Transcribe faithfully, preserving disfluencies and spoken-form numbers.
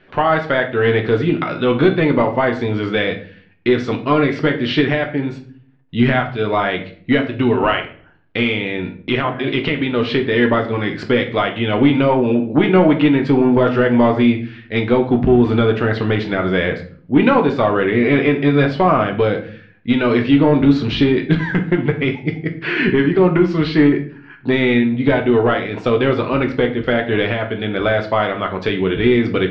prize factor in it, because you know the good thing about fight scenes is that if some unexpected shit happens, you have to like you have to do it right, and it it can't be no shit that everybody's gonna expect. Like, you know, we know we know we're getting into when we watch Dragon Ball Z and Goku pulls another transformation out his ass. We know this already, and and, and that's fine. But you know, if you're gonna do some shit, if you're gonna do some shit, then you gotta do it right. And so there was an unexpected factor that happened in the last fight. I'm not gonna tell you what it is, but if